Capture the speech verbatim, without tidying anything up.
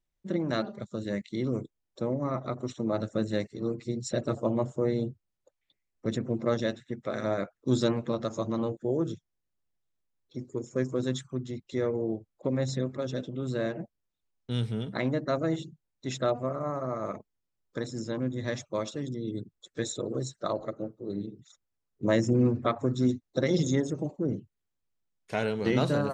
treinado para fazer aquilo, tão a- acostumado a fazer aquilo, que de certa forma foi, foi tipo um projeto que, pra, usando plataforma no code, que co- foi coisa tipo de que eu comecei o projeto do zero, Uhum. ainda tava, estava precisando de respostas de, de pessoas e tal para concluir, mas em um papo de três dias eu concluí. Caramba, Desde nossa, a,